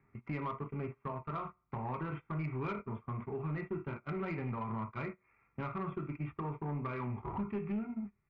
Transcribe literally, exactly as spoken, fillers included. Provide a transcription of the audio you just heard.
die tema tot en met Saterdag, daders van die woord. Ons gaan vanoggend net so ter inleiding daarna kyk. En dan gaan ons so 'n bietjie stil staan by om goed te doen